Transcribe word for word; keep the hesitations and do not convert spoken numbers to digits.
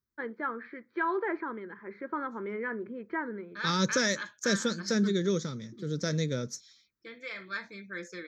蒜酱是浇在上面的，还是放在旁边让你可以蘸的那一种啊？在在蒜蘸这个肉上面，就是在那个。真正 blessing for service